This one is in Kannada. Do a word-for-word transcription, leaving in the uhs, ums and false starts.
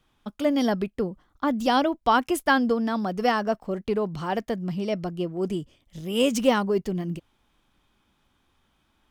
ಮಕ್ಳನ್ನೆಲ್ಲ ಬಿಟ್ಟು ಅದ್ಯಾರೋ ಪಾಕಿಸ್ತಾನ್ದೋನ್ನ ಮದ್ವೆ ಆಗಕ್ ಹೊರ್ಟಿರೋ ಭಾರತದ್ ಮಹಿಳೆ ಬಗ್ಗೆ ಓದಿ ರೇಜ್ಗೆ ಆಗೋಯ್ತು ನಂಗೆ.